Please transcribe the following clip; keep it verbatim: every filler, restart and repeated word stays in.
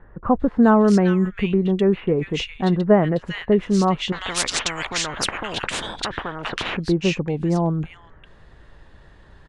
The coppice now remained to be negotiated, and then, if the station master's directions were not at fault, uplands should be visible beyond.